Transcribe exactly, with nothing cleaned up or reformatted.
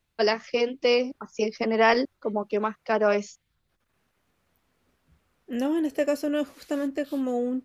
a la gente, así en general, como que más caro es. No, en este caso no es justamente como un